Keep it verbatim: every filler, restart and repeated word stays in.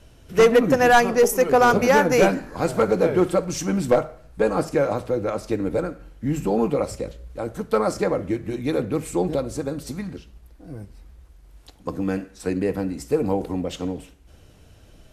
Devletten herhangi destek alan bir yer değil. Ben hasbelkader evet. dört yüz altmış şubemiz var. Ben asker, hasbelkader askerim efendim. yüzde onudur asker. Yani kırk tane asker var. Gelen dört yüz on evet. tanesi efendim sivildir. Evet. Bakın ben Sayın Beyefendi isterim hava kurum başkanı olsun.